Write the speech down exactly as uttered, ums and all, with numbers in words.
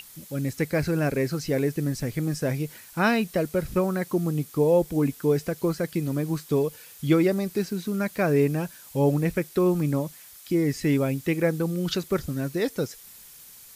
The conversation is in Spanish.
o en este caso en las redes sociales de mensaje a mensaje, ay, tal persona comunicó o publicó esta cosa que no me gustó, y obviamente eso es una cadena o un efecto dominó que se va integrando muchas personas de estas.